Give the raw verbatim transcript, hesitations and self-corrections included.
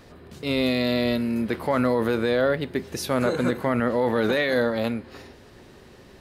in the corner over there. He picked this one up in the corner over there, and